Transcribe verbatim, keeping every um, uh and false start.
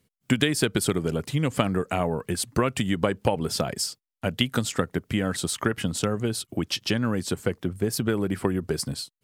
Today's episode of the Latino Founder Hour is brought to you by Publicize, a deconstructed P R subscription service which generates effective visibility for your business.